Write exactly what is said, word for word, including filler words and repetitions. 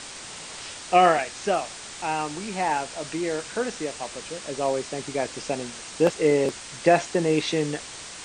All right, so um, we have a beer courtesy of Hop Butcher. As always, thank you guys for sending this. This is Destination